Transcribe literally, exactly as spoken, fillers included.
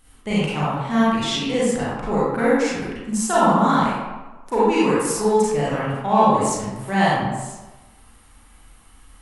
Think how unhappy she is about poor Gertrude, and so am I, for we were at school together and have always been friends.